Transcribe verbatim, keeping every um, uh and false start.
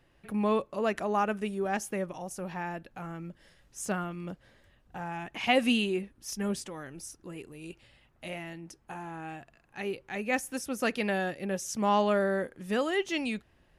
Mo- like a lot of the U S, they have also had um, some uh, heavy snowstorms lately, and uh, I I guess this was like in a in a smaller village, and you